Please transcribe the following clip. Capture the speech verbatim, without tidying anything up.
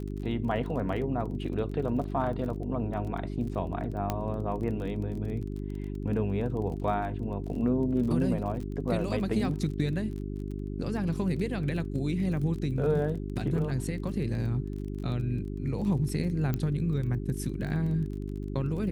thì máy không phải máy ông nào cũng chịu được, thế là mất file, thế là cũng lằng nhằng mãi, xin xỏ mãi, giáo giáo viên mới mới mới mới đồng ý là thôi bỏ qua. Nói chung là cũng như đúng như mày nói, tức là cái lỗi mà tính... khi học trực tuyến đấy, rõ ràng là không thể biết rằng đấy là cố ý hay là vô tình. Ừ, đấy, bản thân là sẽ có thể là uh, lỗ hổng sẽ làm cho những người mà thật sự đã có lỗi